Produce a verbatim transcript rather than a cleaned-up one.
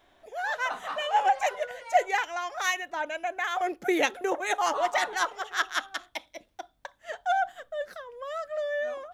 แล้วว่าฉันฉันอยากร้องไห้แต่ตอนนั้นหน้ามันเปียกดูไม่ออกว่าฉันร้องไห้ขำมากเลย